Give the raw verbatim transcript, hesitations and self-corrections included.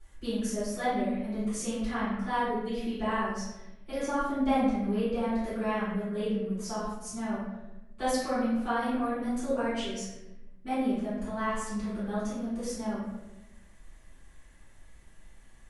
Being so slender, and at the same time clad with leafy boughs, it is often bent and weighed down to the ground when laden with soft snow, thus forming fine ornamental arches, many of them to last until the melting of the snow.